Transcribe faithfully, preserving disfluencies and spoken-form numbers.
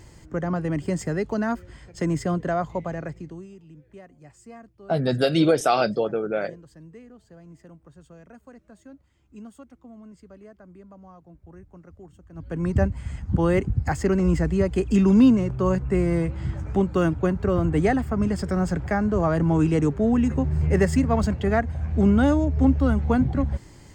programas de emergencia de CONAF, se ha iniciado un trabajo para restituir, limpiar y asear todo. 那你的人力会少很多，对不对？ Se va a iniciar un proceso de reforestación y nosotros como municipalidad también vamos a concurrir con recursos que nos permitan poder hacer una iniciativa que ilumine todo este punto de encuentro donde ya las familias se están acercando, va a haber mobiliario público, es decir, vamos a entregar un nuevo punto de encuentro.